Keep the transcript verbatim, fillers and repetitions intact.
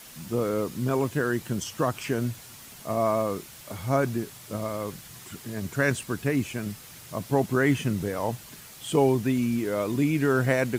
the military construction, uh, H U D uh, and transportation appropriation bill. So the uh, leader had to